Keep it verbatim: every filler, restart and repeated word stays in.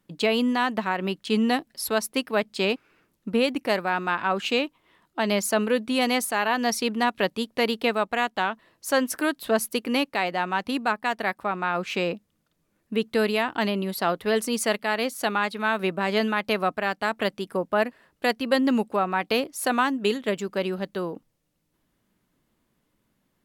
જૈનના ધાર્મિક ચિહ્ન સ્વસ્તિક વચ્ચે ભેદ કરવામાં આવશે અને સમૃદ્ધિ અને સારા નસીબના પ્રતીક તરીકે વપરાતા સંસ્કૃત સ્વસ્તિકને કાયદામાંથી બાકાત રાખવામાં આવશે. વિક્ટોરિયા અને ન્યૂ સાઉથ વેલ્સની સરકારે સમાજમાં વિભાજન માટે વપરાતા પ્રતીકો પર પ્રતિબંધ મૂકવા માટે સમાન બિલ રજૂ કર્યું હતું.